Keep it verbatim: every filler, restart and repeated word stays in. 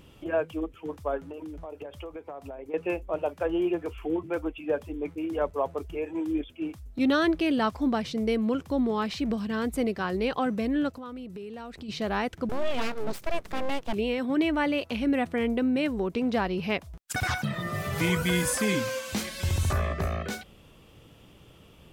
या cute food poisoning और गेस्टों के साथ लाए गए थे और लगता यही है कि फूड में कोई चीज ऐसी निकली या प्रॉपर केयर नहीं हुई उसकी। यूनान के लाखों बाशिंदे मुल्क को मुआशी बहरान से निकालने और बैनुल अक़वामी बेल आउट की शराइत कबूल या मुस्तरद करने के लिए होने वाले अहम रेफरेंडम में वोटिंग जारी है। B B C